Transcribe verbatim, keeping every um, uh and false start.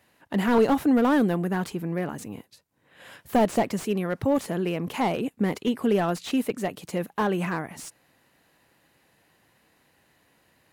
and how we often rely on them without even realising it. Third Sector senior reporter Liam Kay met Equally Ours chief executive Ali Harris.